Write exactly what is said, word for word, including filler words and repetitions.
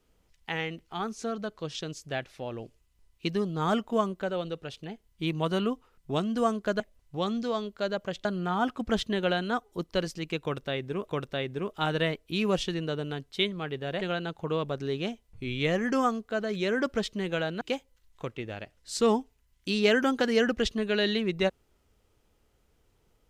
and answer the questions that follow. ಇದು ನಾಲ್ಕು ಅಂಕದ ಒಂದು ಪ್ರಶ್ನೆ. ಈ ಮೊದಲು ಒಂದು ಅಂಕದ ಒಂದು ಅಂಕದ ಪ್ರಶ್ನೆ ನಾಲ್ಕು ಪ್ರಶ್ನೆಗಳನ್ನು ಉತ್ತರಿಸಲಿಕ್ಕೆ ಕೊಡ್ತಾ ಇದ್ರು ಕೊಡ್ತಾ ಇದ್ರು ಆದರೆ ಈ ವರ್ಷದಿಂದ ಅದನ್ನು ಚೇಂಜ್ ಮಾಡಿದ್ದಾರೆ. ಪ್ರಶ್ನೆಗಳನ್ನು ಕೊಡುವ ಬದಲಿಗೆ ಎರಡು ಅಂಕದ ಎರಡು ಪ್ರಶ್ನೆಗಳನ್ನು ಕೊಟ್ಟಿದ್ದಾರೆ. ಸೊ ಈ ಎರಡು ಅಂಕದ ಎರಡು ಪ್ರಶ್ನೆಗಳಲ್ಲಿ ವಿದ್ಯಾರ್ಥಿ